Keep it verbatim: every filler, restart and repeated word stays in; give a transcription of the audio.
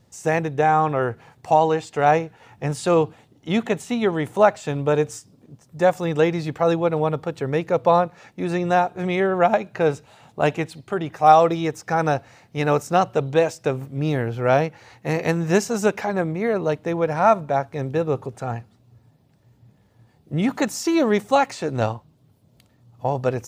sanded down or polished, right? And so you could see your reflection, but it's definitely, ladies, you probably wouldn't want to put your makeup on using that mirror, right? Because like it's pretty cloudy. It's kind of, you know, it's not the best of mirrors, right? And, and this is a kind of mirror like they would have back in biblical times. And you could see a reflection though. Oh, but it's